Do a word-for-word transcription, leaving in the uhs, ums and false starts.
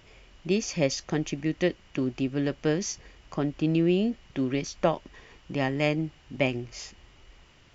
This has contributed to developers continuing to restock their land banks.